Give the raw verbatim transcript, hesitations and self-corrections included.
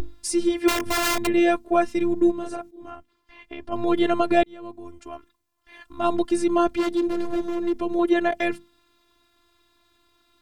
si hivyo vinaendelea kuathiri huduma za umma e, pamoja na magari ya wagonjwa. Maambukizi mapya jimboni humo ni pamoja na elfu